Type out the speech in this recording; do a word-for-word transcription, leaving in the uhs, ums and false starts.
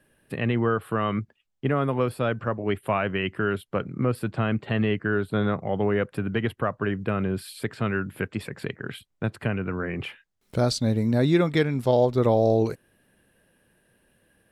anywhere from, you know, on the low side, probably five acres, but most of the time ten acres, and all the way up to the biggest property we've done is six hundred fifty-six acres. That's kind of the range. Fascinating. Now, you don't get involved at all